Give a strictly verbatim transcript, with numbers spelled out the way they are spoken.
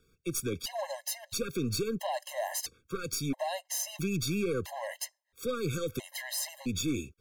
It's the Jeff and Jen podcast, brought to you by C V G Airport. Fly healthy through C V G.